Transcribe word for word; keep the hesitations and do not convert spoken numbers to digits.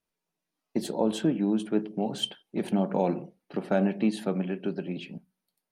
It is also used with most, if not all, profanities familiar to the region.